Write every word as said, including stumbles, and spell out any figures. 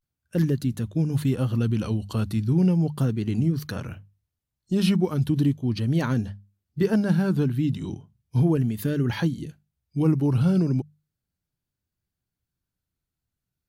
التي تكون في أغلب الأوقات دون مقابل يذكر. يجب أن تدركوا جميعا بأن هذا الفيديو هو المثال الحي والبرهان الم...